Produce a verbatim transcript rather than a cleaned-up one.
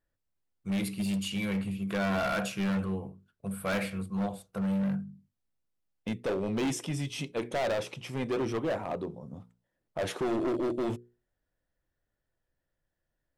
meio esquisitinho aí que fica atirando com flecha nos monstros também, né? Então, o meio esquisitinho. Cara, acho que te venderam o jogo errado, mano. Acho que o, o, o,